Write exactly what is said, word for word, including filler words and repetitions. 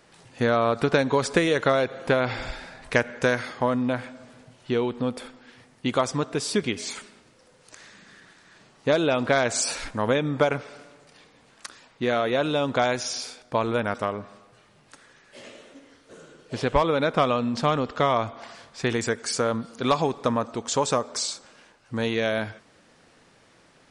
Ja tõden koos teiega, et kätte on jõudnud igas mõttes sügis. Jälle on käes november ja jälle on käes palvenädal. Ja see palvenädal on saanud ka selliseks lahutamatuks osaks meie